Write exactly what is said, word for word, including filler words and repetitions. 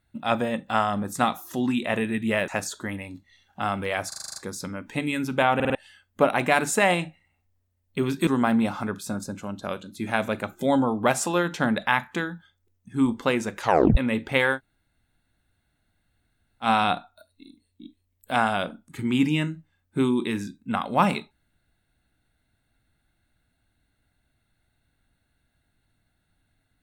of it. Um, it's not fully edited yet. Test screening. Um, they asked us some opinions about it. But I gotta say, it was it reminded me one hundred percent of Central Intelligence. You have like a former wrestler turned actor who plays a cop, and they pair uh, uh, comedian who is not white.